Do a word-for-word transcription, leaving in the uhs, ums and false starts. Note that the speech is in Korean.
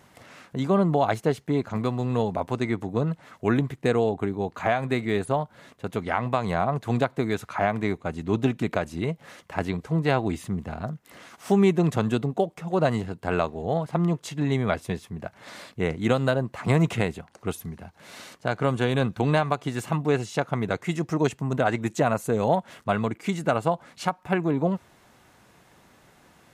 이거는 뭐 아시다시피 강변북로 마포대교 부근 올림픽대로 그리고 가양대교에서 저쪽 양방향 동작대교에서 가양대교까지 노들길까지 다 지금 통제하고 있습니다. 후미등 전조등 꼭 켜고 다니달라고 삼육칠일 님이 말씀했습니다. 예, 이런 날은 당연히 켜야죠. 그렇습니다. 자, 그럼 저희는 동네 한바퀴즈 삼 부에서 시작합니다. 퀴즈 풀고 싶은 분들 아직 늦지 않았어요. 말머리 퀴즈 달아서 샵 팔구일공